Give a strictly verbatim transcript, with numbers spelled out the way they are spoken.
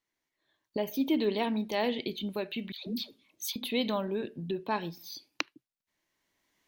La cité de l'Ermitage est une voie publique située dans le de Paris.